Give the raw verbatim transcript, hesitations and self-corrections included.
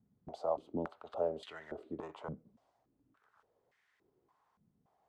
themselves multiple times during a few day trip.